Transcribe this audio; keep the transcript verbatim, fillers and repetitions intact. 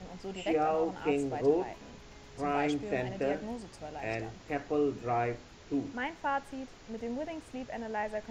und so direkt an euren Arzt weiterleiten. Zum Beispiel um eine Diagnose zu erleichtern. Mein Fazit: Mit dem Withings Sleep Analyzer